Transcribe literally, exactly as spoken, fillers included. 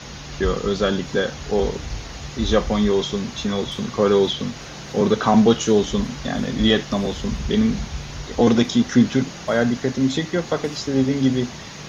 diyor. Özellikle o Japonya olsun, Çin olsun, Kore olsun, orada Kamboçya olsun, yani Vietnam olsun. Benim oradaki kültür bayağı dikkatimi çekiyor. Fakat işte dediğim gibi